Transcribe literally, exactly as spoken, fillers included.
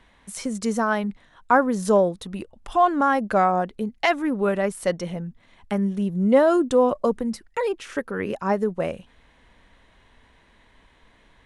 his design, I resolved to be upon my guard in every word I said to him, and leave no door open to any trickery either way.